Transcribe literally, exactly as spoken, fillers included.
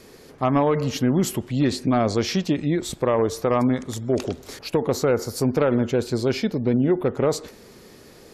Аналогичный выступ есть на защите и с правой стороны сбоку. Что касается центральной части защиты, до нее как раз